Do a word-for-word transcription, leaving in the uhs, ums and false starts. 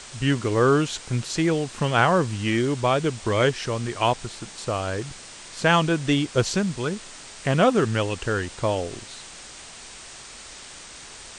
Buglers, concealed from our view by the brush on the opposite side, sounded the assembly and other military calls.